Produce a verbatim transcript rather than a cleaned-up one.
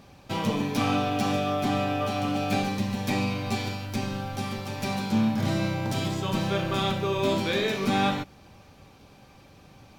Mi sono fermato per una